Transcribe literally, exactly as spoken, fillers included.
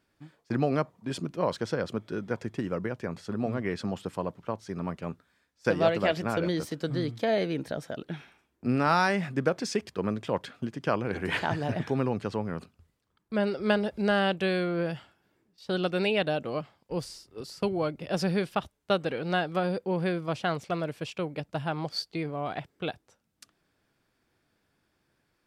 Så det är många, det är som ett, ja, ska jag säga, som ett detektivarbete egentligen. Så det är många mm. grejer som måste falla på plats innan man kan säga att det verkligen är rätt. Det var kanske inte så mysigt att dyka mm. i vintras heller. Nej, det är bättre sikt då, men klart, lite kallare är det. Kallare. På med långkalsonger. Men, men när du kilade ner där då och såg, alltså hur fattade du? När, och hur var känslan när du förstod att det här måste ju vara äpplet?